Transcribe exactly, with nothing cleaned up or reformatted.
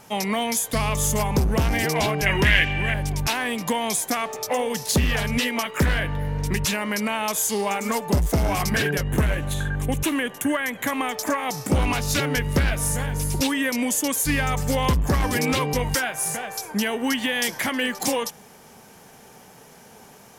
Non-stop, so I'm running all the red. I ain't gon' stop, O G, I need my cred. Me jamming now, so I no go for, I made a pledge. Who to me two and come a crowd, boy, my share me vest. Who ye muso see a boy, crowd, we no go vest. Nya who ye ain't coming court.